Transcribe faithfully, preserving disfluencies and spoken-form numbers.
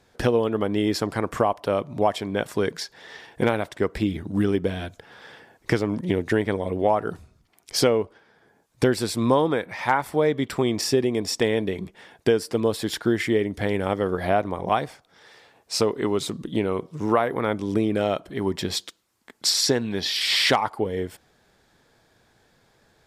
pillow under my knees. So I'm kind of propped up watching Netflix, and I'd have to go pee really bad because I'm, you know, drinking a lot of water. So there's this moment halfway between sitting and standing that's the most excruciating pain I've ever had in my life. So it was, you know, right when I'd lean up, it would just send this shockwave.